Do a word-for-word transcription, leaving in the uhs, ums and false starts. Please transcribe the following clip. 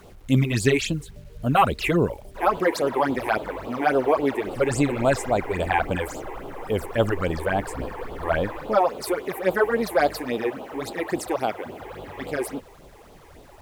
Immunizations are not a cure-all. Outbreaks are going to happen, no matter what we do. But it's even less likely to happen if if everybody's vaccinated, right? Well, so if, if everybody's vaccinated, it could still happen. Because